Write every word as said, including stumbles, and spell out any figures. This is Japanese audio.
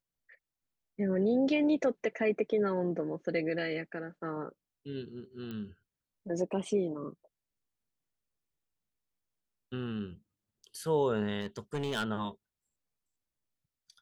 でも人間にとって快適な温度もそれぐらいやからさ、うんうん難しいな。うん。うん。そうよね。特にあの、